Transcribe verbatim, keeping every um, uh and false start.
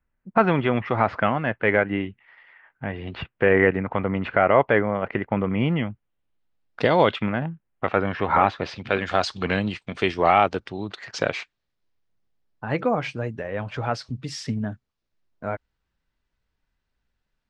Fazer um dia um churrascão, né? Pegar ali, a gente pega ali no condomínio de Carol, pega um- aquele condomínio, que é ótimo, né? Pra fazer um churrasco, assim, fazer um churrasco grande, com feijoada, tudo. O que que você acha? Aí gosto da ideia, é um churrasco com piscina.